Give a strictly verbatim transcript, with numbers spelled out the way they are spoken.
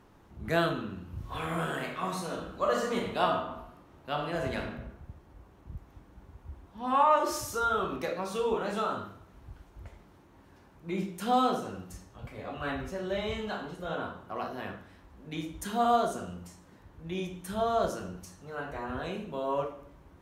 Gum. Alright, awesome. What does it mean? Gum. Gum nghĩa là gì nhỉ? Awesome. Kẹo cao su. Nice one. Detergent. Ok, ông này mình sẽ lên giọng chữ tơ nào. Đọc lại thế nào. Detergent. Detergent nghĩa là cái bột